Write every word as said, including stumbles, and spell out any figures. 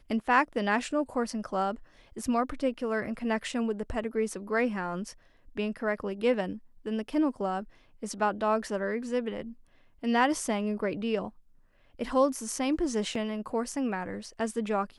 In fact, the National Coursing Club is more particular in connection with the pedigrees of greyhounds being correctly given than the Kennel Club is about dogs that are exhibited, and that is saying a great deal. It holds the same position in coursing matters as the Jockey